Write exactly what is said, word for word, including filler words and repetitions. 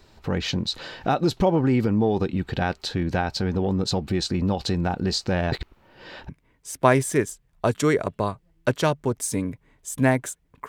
operations. Uh, there's probably even more that you could add to that. I mean, the one that's obviously not in that list there. Spices, achoy apa, achapotsing, snacks,